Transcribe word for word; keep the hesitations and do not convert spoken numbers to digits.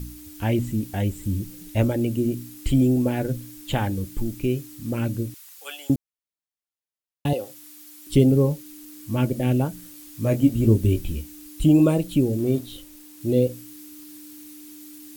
I C I C ema nigi ting' mar chano tuke mag Olimpiad chenro mag dala magibiro betie. Ting' mar chiwo mich ne